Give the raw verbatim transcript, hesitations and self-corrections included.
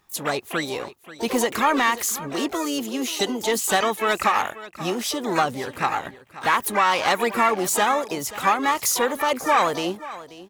It's right for you. Because at CarMax, we believe you shouldn't just settle for a car. You should love your car. That's why every car we sell is CarMax certified quality